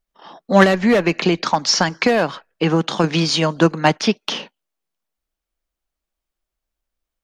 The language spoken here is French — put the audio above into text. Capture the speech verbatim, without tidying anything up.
On l'a vu avec les trente-cinq heures et votre vision dogmatique.